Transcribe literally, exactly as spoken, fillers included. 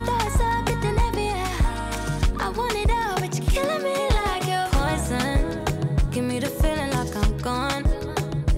Thoughts are getting heavier. I want it all, but you're killing me like you're poison. Give me the feeling like I'm gone.